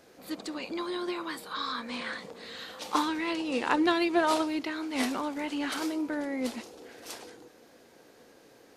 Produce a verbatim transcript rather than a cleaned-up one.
Zipped away. No, no, there was. Oh, man. Already. I'm not even all the way down there, and already a hummingbird.